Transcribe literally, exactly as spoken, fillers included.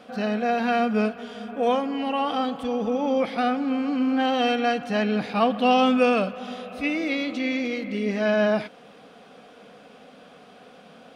لهب وامرأته حمالة الحطب في جيدها